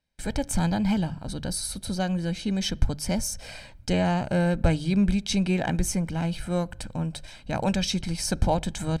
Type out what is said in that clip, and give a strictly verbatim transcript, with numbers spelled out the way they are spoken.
wird der Zahn dann heller. Also das ist sozusagen dieser chemische Prozess, der äh, bei jedem Bleaching-Gel ein bisschen gleich wirkt und ja unterschiedlich supported wird.